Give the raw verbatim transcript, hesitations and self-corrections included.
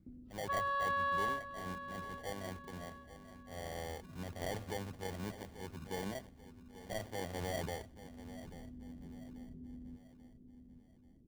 vanuit activiteitsbedoel en mensen gewoon aan kunnen uh, met hun eigen controle niet echt even gamen. Daarvoor hebben wij de